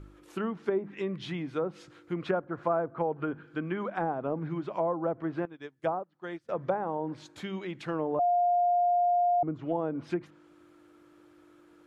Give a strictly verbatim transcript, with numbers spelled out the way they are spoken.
through faith in Jesus, whom chapter five called the, the new Adam, who's our representative, God's grace abounds to eternal life. Romans one, six.